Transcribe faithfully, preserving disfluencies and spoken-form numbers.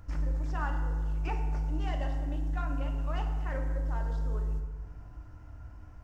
Ett nederst i mittgangen och ett här uppe i talarstolen.